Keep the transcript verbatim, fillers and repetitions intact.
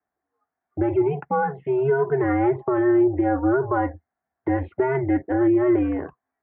The unit was reorganized following their work but disbanded a year later.